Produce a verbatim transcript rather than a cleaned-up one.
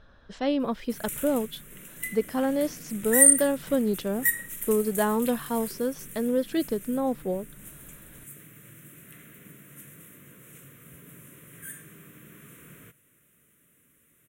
Fame of his approach, the colonists burned their furniture, pulled down their houses, and retreated northward.